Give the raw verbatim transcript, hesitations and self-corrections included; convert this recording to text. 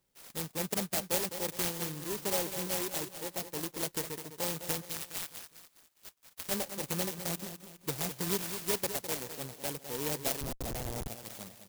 encuentran papeles, porque en la industria del cine hay, hay pocas películas que se ocupan con... Bueno, porque no les dejan seguir siete papeles con los cuales podías dar una palabra a otra persona.